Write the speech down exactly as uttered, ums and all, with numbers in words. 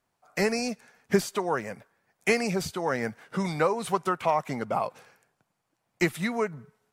Any historian, any historian who knows what they're talking about, if you would